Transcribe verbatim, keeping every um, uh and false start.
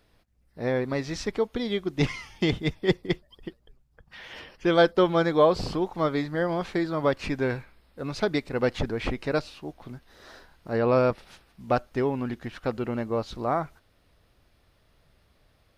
É, mas isso é que é o perigo dele. Você vai tomando igual suco. Uma vez minha irmã fez uma batida. Eu não sabia que era batida, eu achei que era suco, né? Aí ela bateu no liquidificador o negócio lá.